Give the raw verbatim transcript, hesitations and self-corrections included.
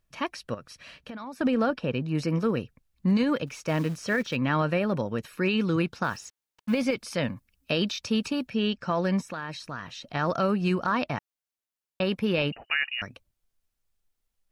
Textbooks can also be located using Louis. New extended searching now available with free Louis Plus. Visit soon. H T T P colon slash slash L O U I S A P A dot org.